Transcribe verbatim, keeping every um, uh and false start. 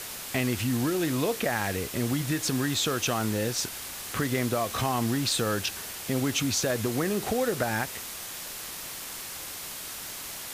And if you really look at it, and we did some research on this, pregame dot com research, in which we said the winning quarterback